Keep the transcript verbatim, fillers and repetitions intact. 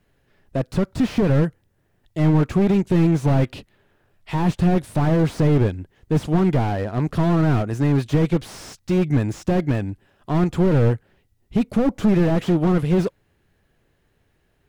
that took to shitter and were tweeting things like hashtag fire Saban. This one guy, I'm calling him out, his name is Jacob Stegman, Stegman on Twitter. He quote tweeted actually one of his